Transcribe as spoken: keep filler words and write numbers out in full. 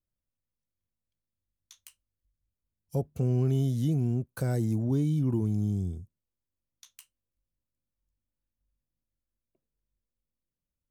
Ọkùnrin yìí ń ka ìwé ìròyìn.